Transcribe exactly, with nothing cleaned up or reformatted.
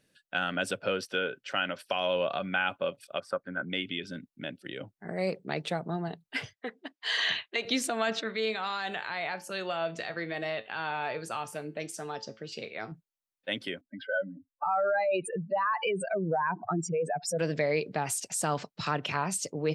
um, as opposed to trying to follow a map of, of something that maybe isn't meant for you. All right. Mic drop moment. Thank you so much for being on. I absolutely loved every minute. Uh, it was awesome. Thanks so much. I appreciate you. Thank you. Thanks for having me. All right. That is a wrap on today's episode of the Very Best Self podcast with